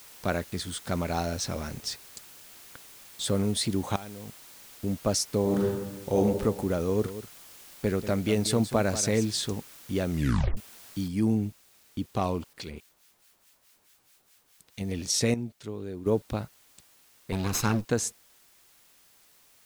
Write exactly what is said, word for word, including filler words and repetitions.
para que sus camaradas avancen. Son un cirujano, un pastor o un procurador, pero también son Paracelso y Amiel, y Jung y Paul Klee. En el centro de Europa, en las altas